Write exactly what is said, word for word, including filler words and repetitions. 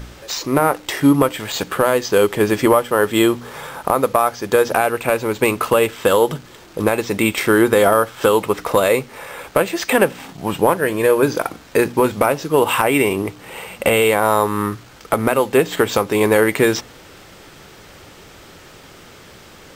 It's not too much of a surprise though, because if you watch my review, on the box it does advertise them as being clay filled, and that is indeed true. They are filled with clay. But I just kind of was wondering, you know, was it was Bicycle hiding a um, a metal disc or something in there? Because